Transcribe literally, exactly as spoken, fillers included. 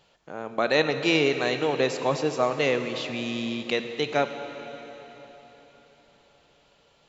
Uh, but then again, I know there's courses out there which we can take up